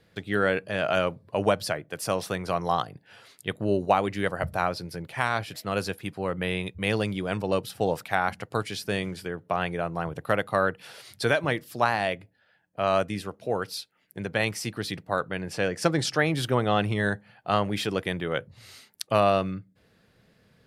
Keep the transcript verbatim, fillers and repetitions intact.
Like you're a, a, a website that sells things online. Like, well, why would you ever have thousands in cash? It's not as if people are ma- mailing you envelopes full of cash to purchase things. They're buying it online with a credit card. So that might flag uh, these reports in the bank secrecy department and say, like, something strange is going on here. Um, we should look into it. Um,